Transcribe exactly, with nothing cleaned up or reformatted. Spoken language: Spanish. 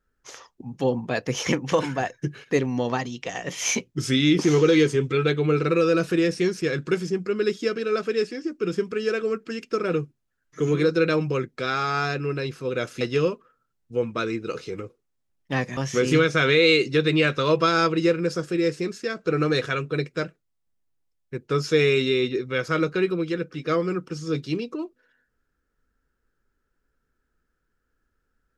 Bomba, te- bomba termobárica. Sí. Sí, sí, me acuerdo que yo siempre era como el raro de la feria de ciencias. El profe siempre me elegía para ir a la feria de ciencias, pero siempre yo era como el proyecto raro. Como que el otro era un volcán, una infografía. Yo, bomba de hidrógeno. Acá, Me encima de sí. esa vez, yo tenía todo para brillar en esa feria de ciencias, pero no me dejaron conectar. Entonces, eh, yo- me pasaban los cables y como que ya le explicaba menos el proceso químico.